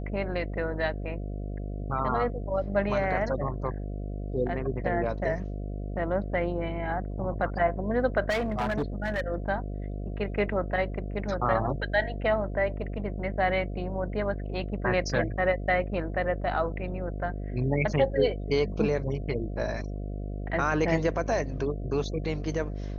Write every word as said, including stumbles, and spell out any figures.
खेल लेते हो जाके। चलो हाँ, ये तो बहुत बढ़िया मन है यार। करता है तो हम तो खेलने भी अच्छा निकल जाते अच्छा। हैं। चलो सही है यार, तुम्हें हाँ, पता है तो, मुझे तो पता ही नहीं था, मैंने बाकी सुना जरूर था कि क्रिकेट होता है, क्रिकेट होता है, हाँ। मतलब पता नहीं क्या होता है क्रिकेट, इतने सारे टीम होती है, बस एक ही प्लेयर अच्छा, खेलता रहता है, खेलता रहता है, आउट ही नहीं होता। नहीं अच्छा तो नहीं, ये- एक प्लेयर नहीं खेलता है। हाँ, अच्छा लेकिन जब पता है दू, दूसरी टीम की जब